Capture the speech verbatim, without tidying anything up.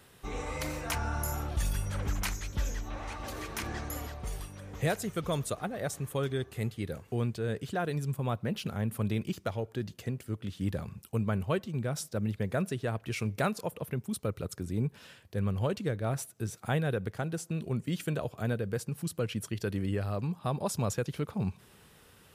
Herzlich willkommen zur allerersten Folge Kennt Jeder. Und äh, ich lade in diesem Format Menschen ein, von denen ich behaupte, die kennt wirklich jeder. Und meinen heutigen Gast, da bin ich mir ganz sicher, habt ihr schon ganz oft auf dem Fußballplatz gesehen. Denn mein heutiger Gast ist einer der bekanntesten und wie ich finde auch einer der besten Fußballschiedsrichter, die wir hier haben. Harm Osmers, herzlich willkommen.